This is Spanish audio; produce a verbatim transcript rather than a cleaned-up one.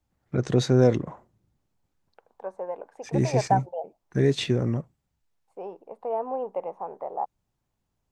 retrocederlo. Procederlo. Sí, creo Sí, que sí, yo sí. también. Estaría chido, ¿no? Sí, estaría muy interesante la